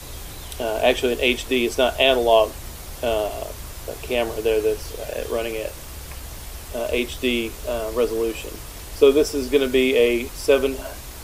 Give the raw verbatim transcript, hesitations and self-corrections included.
Uh, actually, an H D. It's not analog uh, camera there that's uh, running at uh, H D uh, resolution. So this is going to be a seven